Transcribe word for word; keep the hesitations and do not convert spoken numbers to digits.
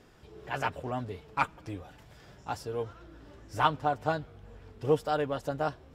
გაზაფხულამდე აქვდივარ. ასე რომ ზამთართან, დროს ტარებასთან და